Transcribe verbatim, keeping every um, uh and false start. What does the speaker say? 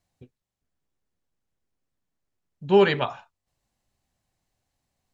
دوري بقى.